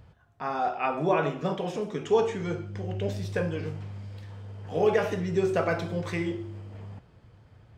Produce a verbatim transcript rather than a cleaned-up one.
à avoir les intentions que toi tu veux pour ton système de jeu. Regarde cette vidéo si tu n'as pas tout compris.